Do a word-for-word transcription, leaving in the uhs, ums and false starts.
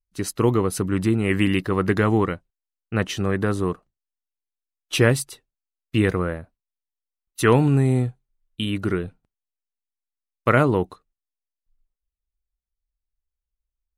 строгого соблюдения Великого договора. Ночной дозор. Часть первая. Темные игры. Пролог.